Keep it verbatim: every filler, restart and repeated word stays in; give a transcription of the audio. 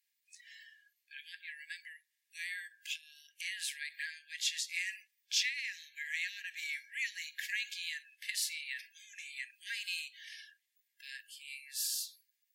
But I want you to remember where Paul is right now, which is in jail, where he ought to be really cranky and pissy and moany and whiny, but he's